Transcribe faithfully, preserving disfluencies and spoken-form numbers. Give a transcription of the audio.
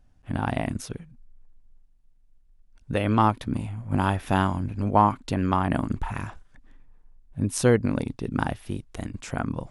And I answered, "They mocked me when I found and walked in mine own path, and certainly did my feet then tremble."